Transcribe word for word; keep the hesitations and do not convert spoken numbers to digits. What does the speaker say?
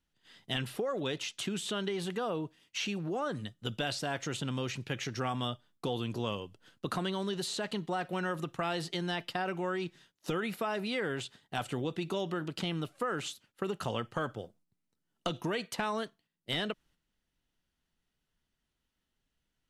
and for which, two Sundays ago, she won the Best Actress in a Motion Picture Drama Golden Globe, becoming only the second black winner of the prize in that category thirty-five years after Whoopi Goldberg became the first for The Color Purple. A great talent and a